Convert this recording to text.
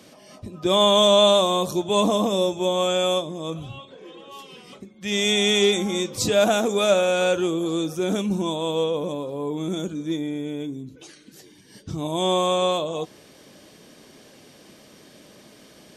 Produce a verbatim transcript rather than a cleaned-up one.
داغ بابایا دید چه روزم آوردی